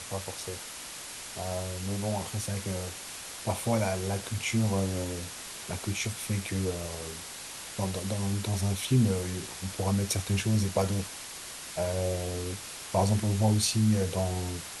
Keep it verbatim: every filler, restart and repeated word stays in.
pas forcément. Euh, mais bon, après, c'est vrai que parfois la, la culture, euh, la culture fait que euh, dans, dans, dans- dans un film, euh, on pourra mettre certaines choses et pas d'autres. Euh, Par exemple, on voit aussi euh, dans